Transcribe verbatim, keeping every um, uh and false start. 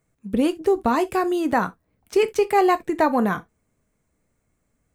Brake ᱫᱚ ᱵᱟᱭ ᱠᱟᱹᱢᱤᱭᱮᱫᱟ ᱾ ᱪᱮᱫ ᱪᱮᱠᱟᱭ ᱞᱟᱹᱠᱛᱤ ᱛᱟᱵᱚᱱᱟ ?